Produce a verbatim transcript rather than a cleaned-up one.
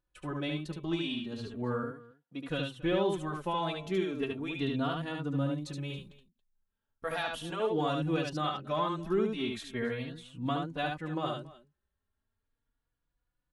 'twere made to bleed, as it were, because bills were falling due that we did not have the money to meet. Perhaps no one who has not gone through the experience, month after month,